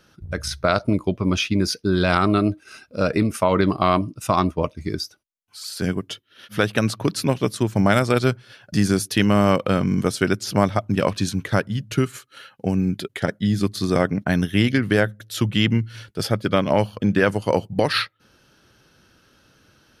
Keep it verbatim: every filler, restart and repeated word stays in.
Expertengruppe Maschines Lernen äh, im V D M A verantwortlich ist. Sehr gut. Vielleicht ganz kurz noch dazu von meiner Seite. Dieses Thema, ähm, was wir letztes Mal hatten, ja auch diesen K I-TÜV und K I sozusagen ein Regelwerk zu geben. Das hat ja dann auch in der Woche auch Bosch